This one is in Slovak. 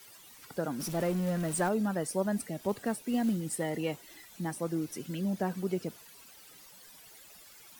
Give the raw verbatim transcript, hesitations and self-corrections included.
v ktorom zverejňujeme zaujímavé slovenské podcasty a minisérie. V nasledujúcich minútach budete